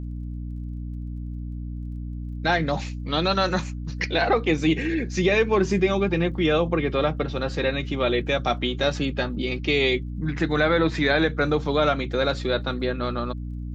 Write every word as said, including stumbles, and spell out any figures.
Ay, no, no, no, no, no. Claro que sí. Si ya de por sí tengo que tener cuidado porque todas las personas serán equivalente a papitas y también que según la velocidad le prendo fuego a la mitad de la ciudad también. No, no, no.